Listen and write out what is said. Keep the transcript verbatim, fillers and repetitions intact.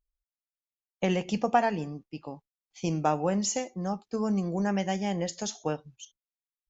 El equipo paralímpico zimbabuense no obtuvo ninguna medalla en estos Juegos.